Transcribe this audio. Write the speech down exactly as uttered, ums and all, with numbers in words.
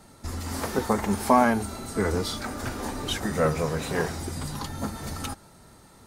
If I can find, there it is, the screwdriver's over here.